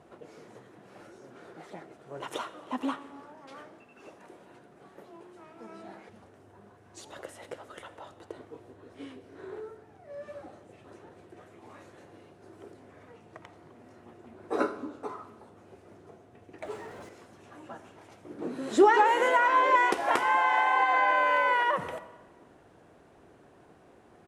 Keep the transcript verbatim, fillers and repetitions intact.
La voilà, la voilà. J'espère que c'est elle qui va ouvrir la porte, putain. Joyeux anniversaire!